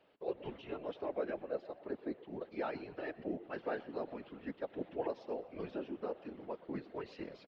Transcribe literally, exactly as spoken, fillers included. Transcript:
Todo dia nós trabalhamos nessa prefeitura, e ainda é pouco, mas vai ajudar muito o dia que a população nos ajudar a ter uma coisa, consciência.